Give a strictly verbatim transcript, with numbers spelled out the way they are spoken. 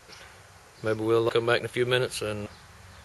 Maybe we'll come back in a few minutes and